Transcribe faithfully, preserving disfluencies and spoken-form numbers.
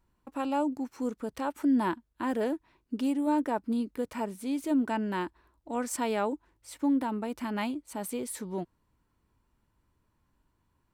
खाफालाव गुफुर फोथा फुन्ना आरो गेरुवा गाबनि गोथार जि जोम गान्ना अरछायाव सिफुं दामबाय थानाय सासे सुबुं।